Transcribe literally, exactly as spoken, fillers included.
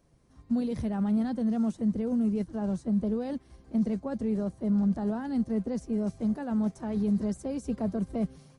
Muy ligera. Mañana tendremos entre uno y diez grados en Teruel, entre cuatro y doce en Montalbán, entre tres y doce en Calamocha y entre seis y catorce